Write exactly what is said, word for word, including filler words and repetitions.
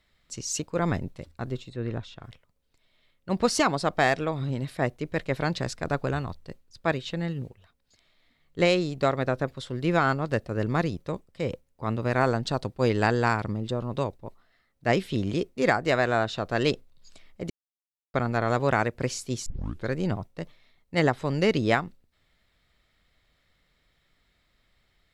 Sì, sicuramente ha deciso di lasciarlo. Non possiamo saperlo, in effetti, perché Francesca da quella notte sparisce nel nulla. Lei dorme da tempo sul divano, a detta del marito, che, quando verrà lanciato poi l'allarme il giorno dopo dai figli, dirà di averla lasciata lì e di per andare a lavorare prestissimo, tre di notte, nella fonderia